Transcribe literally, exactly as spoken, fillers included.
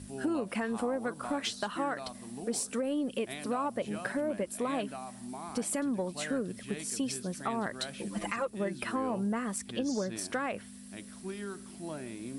Who can forever crush the heart, restrain its throbbing, curb its life, dissemble truth with ceaseless art, with outward calm mask inward strife? A clear claim